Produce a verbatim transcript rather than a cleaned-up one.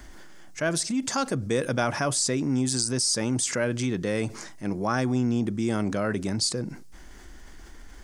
Travis, can you talk a bit about how Satan uses this same strategy today and why we need to be on guard against it?